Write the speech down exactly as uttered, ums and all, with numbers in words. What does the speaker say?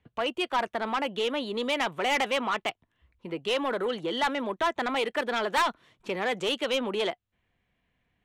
பைத்தியக்காரத்தனமான கேமை இனிமே நான் விளையாடவே மாட்டேன். இந்த கேமோட ரூல் எல்லாமே முட்டாள்தனமா இருக்கிறதுனால தான் என்னால ஜெயிக்கவே முடியல.